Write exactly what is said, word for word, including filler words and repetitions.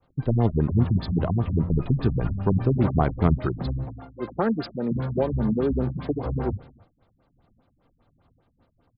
one thousand interested occupants and participants from thirty-five countries. The time spending one million four hundred